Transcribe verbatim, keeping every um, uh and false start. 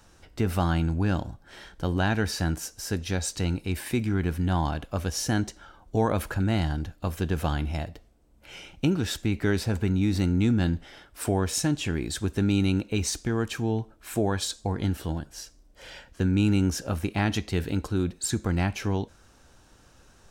divine will, the latter sense suggesting a figurative nod of assent or of command of the divine head. English speakers have been using noumen for centuries with the meaning a spiritual force or influence. The meanings of the adjective include supernatural,